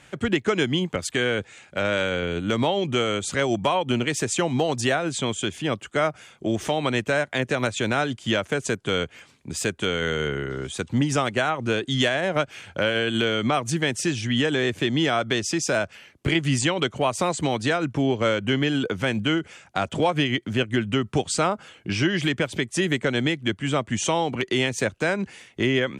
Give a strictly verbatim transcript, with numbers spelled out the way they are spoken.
Un peu d'économie parce que euh, le monde serait au bord d'une récession mondiale si on se fie en tout cas au Fonds monétaire international qui a fait cette cette euh, cette mise en garde hier. Euh, le mardi vingt-six juillet, le F M I a abaissé sa prévision de croissance mondiale pour euh, deux mille vingt-deux à trois virgule deux pour cent, juge les perspectives économiques de plus en plus sombres et incertaines. Et euh,